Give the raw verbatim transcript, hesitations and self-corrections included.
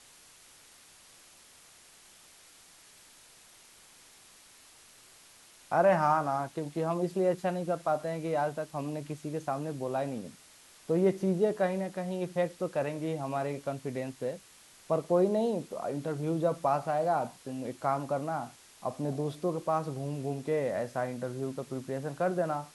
अरे हाँ ना, क्योंकि हम इसलिए अच्छा नहीं कर पाते हैं कि आज तक हमने किसी के सामने बोला ही नहीं है। तो ये चीजें कहीं ना कहीं इफेक्ट तो करेंगी हमारे कॉन्फिडेंस पे। पर कोई नहीं, तो इंटरव्यू जब पास आएगा तुम एक काम करना, अपने दोस्तों के पास घूम घूम के ऐसा इंटरव्यू का प्रिपरेशन कर देना।